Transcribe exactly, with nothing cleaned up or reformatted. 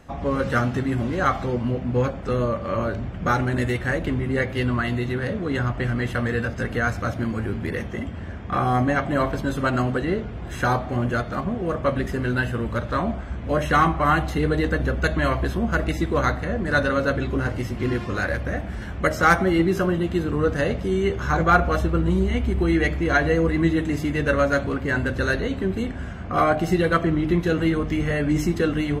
आप जानते भी होंगे, आप तो बहुत बार मैंने देखा है कि मीडिया के नुमाइंदे जो है वो यहाँ पे हमेशा मेरे दफ्तर के आसपास में मौजूद भी रहते हैं। आ, मैं अपने ऑफिस में सुबह नौ बजे शार्प पहुंच जाता हूं और पब्लिक से मिलना शुरू करता हूं और शाम पांच छह बजे तक जब तक मैं ऑफिस हूं हर किसी को हक है, मेरा दरवाजा बिल्कुल हर किसी के लिए खुला रहता है। बट साथ में ये भी समझने की जरूरत है कि हर बार पॉसिबल नहीं है कि कोई व्यक्ति आ जाए और इमीडिएटली सीधे दरवाजा खोल के अंदर चला जाए, क्योंकि आ, किसी जगह पे मीटिंग चल रही होती है, वीसी चल रही